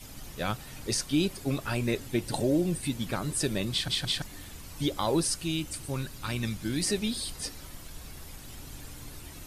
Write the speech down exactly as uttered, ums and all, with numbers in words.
Ja, es geht um eine Bedrohung für die ganze Menschheit, die ausgeht von einem Bösewicht,